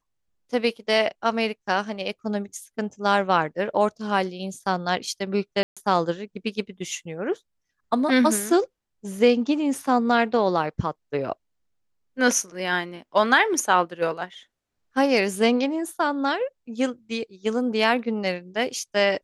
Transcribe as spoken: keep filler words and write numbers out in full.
Tabii ki de Amerika hani ekonomik sıkıntılar vardır. Orta halli insanlar işte mülklere saldırır gibi gibi düşünüyoruz. Ama Hı hı. asıl zengin insanlarda olay patlıyor. Nasıl yani? Onlar mı saldırıyorlar? Hayır, zengin insanlar yıl, di- yılın diğer günlerinde işte